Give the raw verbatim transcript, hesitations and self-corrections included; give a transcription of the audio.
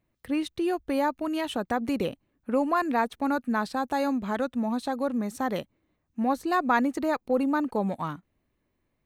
ᱠᱷᱨᱤᱥᱴᱤᱭᱚ ᱯᱮᱭᱟ ᱯᱩᱱᱭᱟᱹ ᱥᱚᱛᱟᱵᱫᱤ ᱨᱮ ᱨᱳᱢᱟᱱ ᱨᱟᱡᱽᱯᱚᱱᱚᱛ ᱱᱟᱥᱟᱣ ᱛᱟᱭᱚᱢ ᱵᱷᱟᱨᱚᱛ ᱢᱚᱦᱟᱥᱟᱜᱚᱨ ᱢᱮᱥᱟ ᱨᱮ ᱢᱚᱥᱞᱟ ᱵᱟᱹᱱᱤᱡᱽ ᱨᱮᱭᱟᱜ ᱯᱚᱨᱤᱢᱟᱱ ᱠᱚᱢᱚᱜᱼᱟ ᱾